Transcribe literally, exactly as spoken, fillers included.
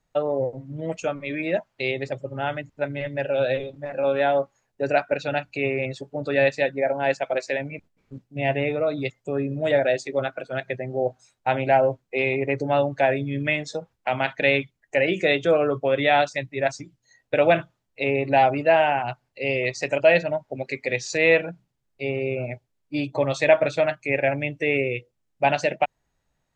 mucho a mi vida. Eh, desafortunadamente también me, rode- me he rodeado de otras personas que en su punto ya desea- llegaron a desaparecer en mí. Me alegro y estoy muy agradecido con las personas que tengo a mi lado. Eh, le he tomado un cariño inmenso. Jamás creí, creí que de hecho lo podría sentir así. Pero bueno, eh, la vida eh, se trata de eso, ¿no? Como que crecer eh, y conocer a personas que realmente van a ser